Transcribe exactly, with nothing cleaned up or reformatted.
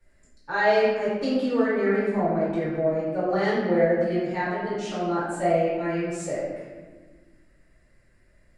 I I think you are nearing home, my dear boy, the land where the inhabitant shall not say, I am sick.